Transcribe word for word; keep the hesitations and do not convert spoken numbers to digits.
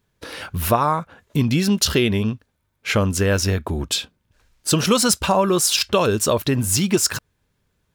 war in diesem Training schon sehr, sehr gut. Zum Schluss ist Paulus stolz auf den Siegeskranz